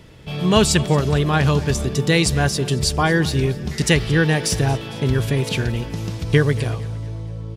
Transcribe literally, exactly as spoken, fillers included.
Most importantly, my hope is that today's message inspires you to take your next step in your faith journey. Here we go.